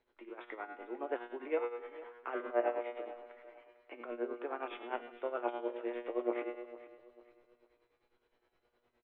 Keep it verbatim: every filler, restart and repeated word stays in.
activas que van del uno de julio al uno de agosto. En Galvedú te van a sonar todas las voces, todos los ritmos.